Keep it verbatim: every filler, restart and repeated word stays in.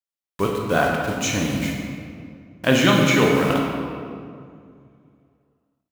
but that could change. As young children,